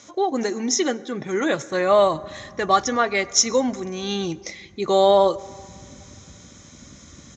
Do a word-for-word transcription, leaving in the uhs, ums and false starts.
하고 근데 음식은 좀 별로였어요. 근데 마지막에 직원분이 이거